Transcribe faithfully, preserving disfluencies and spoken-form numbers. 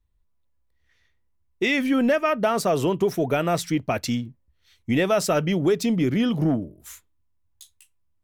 If you never dance Azonto for Ghana street party, you never sabi wetin be real groove.